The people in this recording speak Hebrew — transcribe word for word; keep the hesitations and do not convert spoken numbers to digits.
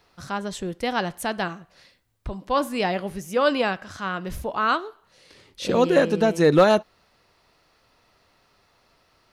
חזה שהוא יותר על הצד הפומפוזי, האירוויזיוניה, ככה מפואר. שעוד, אתה יודעת, זה לא היה...